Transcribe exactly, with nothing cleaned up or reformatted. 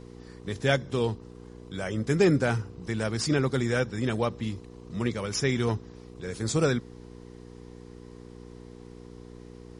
En este acto, la intendenta de la vecina localidad de Dinahuapi, Mónica Balseiro, la defensora del